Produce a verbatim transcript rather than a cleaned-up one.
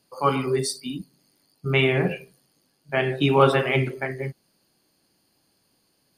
for Louis B. Mayer when he was an independent.